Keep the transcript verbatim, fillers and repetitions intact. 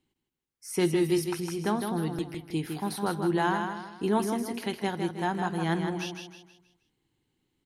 Ses deux vice-présidents sont le député François Goulard et l'ancienne secrétaire d'État Marianne Monchamp.